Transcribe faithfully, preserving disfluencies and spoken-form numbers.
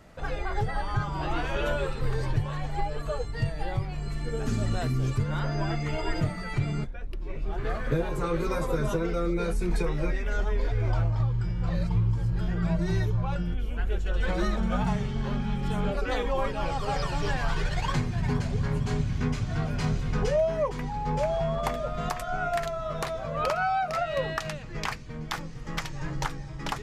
Evet arkadaşlar, sen de önlersin çalacak.